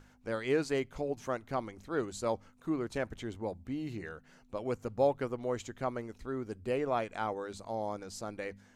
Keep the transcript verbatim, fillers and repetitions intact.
There is a cold front coming through, so cooler temperatures will be here. But with the bulk of the moisture coming through the daylight hours on a Sunday,